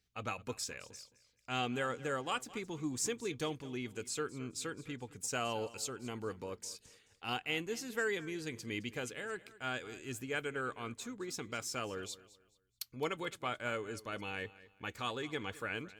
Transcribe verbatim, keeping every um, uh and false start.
about book sales. Um, there are there are lots of people who simply don't believe that certain certain people could sell a certain number of books. Uh, and this is very amusing to me because Eric uh, is the editor on two recent bestsellers, one of which by, uh, is by my, my colleague and my friend,